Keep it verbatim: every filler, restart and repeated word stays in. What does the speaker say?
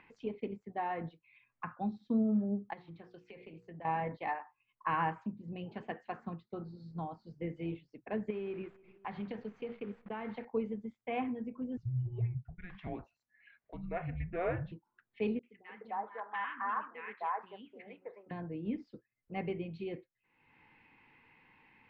associa felicidade a consumo, a gente associa felicidade a, a simplesmente a satisfação de todos os nossos desejos e prazeres, a gente associa felicidade a coisas externas e coisas muito grandiosas, quando na realidade felicidade é uma habilidade, assim, lembrando isso, né, Benedito?